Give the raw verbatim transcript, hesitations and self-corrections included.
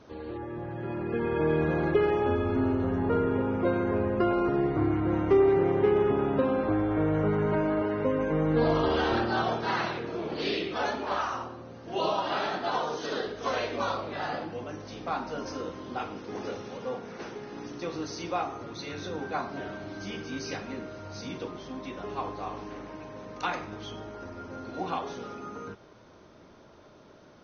这次朗读者活动，就是希望某些社会干部积极响应习总书记的号召，爱读书，读好书。